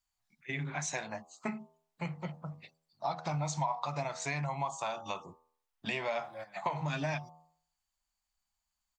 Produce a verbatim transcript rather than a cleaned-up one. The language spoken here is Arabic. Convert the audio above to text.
ايوه سهلة. اكتر ناس معقدة نفسيا هم الصيادلة دول. ليه بقى؟ لا. هم لا